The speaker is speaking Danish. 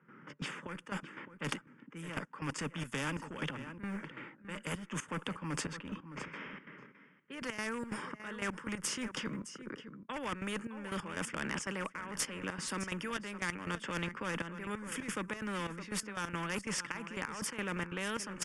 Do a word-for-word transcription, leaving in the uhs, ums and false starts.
I frygter, at det her kommer til at blive værre end korridoren. Hvad er det, du frygter kommer til at ske? Et er jo at lave politik over midten med højrefløjen, altså lave aftaler, som man gjorde dengang under Thorning-Korridoren. Det var vi fly forbandet over. Vi synes, det var nogle rigtig skrækkelige aftaler, man lavede, som